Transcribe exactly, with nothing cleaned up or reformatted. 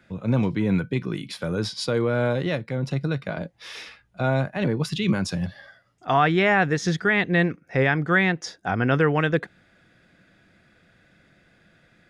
And then we'll be in the big leagues, fellas. So, uh, yeah, go and take a look at it. Uh, anyway, what's the G-Man saying? Oh, yeah, this is Grant. And hey, I'm Grant. I'm another one of the